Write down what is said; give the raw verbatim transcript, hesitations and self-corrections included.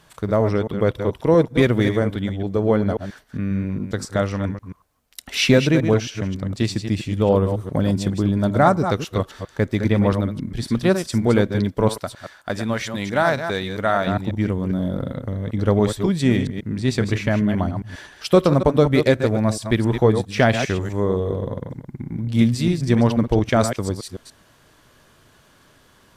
когда уже эту бетку откроют. Первый ивент у них был довольно, так скажем, щедрый, больше, чем там, десять тысяч долларов в эквиваленте были награды, так что к этой игре можно присмотреться, тем более это не просто одиночная игра, это игра, инкубированная игровой студией, здесь обращаем внимание. Что-то наподобие этого у нас теперь выходит чаще в гильдии, где можно поучаствовать